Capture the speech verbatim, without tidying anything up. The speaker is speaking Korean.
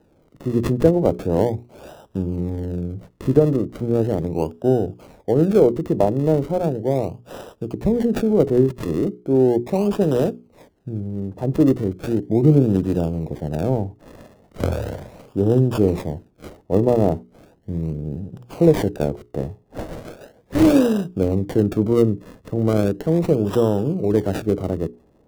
그게 진짜인 것 같아요. 음, 기간도 중요하지 않은 것 같고, 언제 어떻게 만난 사람과 이렇게 평생 친구가 될지, 또 평생의 음, 반쪽이 될지 모르는 일이라는 거잖아요. 여행지에서 얼마나 음, 설렜을까요, 그때. 네, 아무튼 두 분 정말 평생 우정 오래 가시길 바라겠,